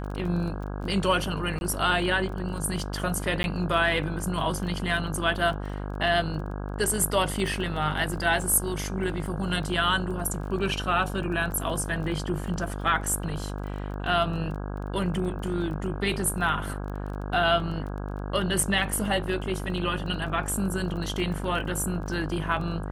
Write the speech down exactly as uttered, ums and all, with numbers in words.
im, in Deutschland oder in den U S A, ja, die bringen uns nicht Transferdenken bei, wir müssen nur auswendig lernen und so weiter. Ähm, das ist dort viel schlimmer. Also da ist es so Schule wie vor hundert Jahren, du hast die Prügelstrafe, du lernst auswendig, du hinterfragst nicht. Ähm, und du, du, du betest nach. Ähm, und das merkst du halt wirklich, wenn die Leute dann erwachsen sind und es stehen vor, das sind, die haben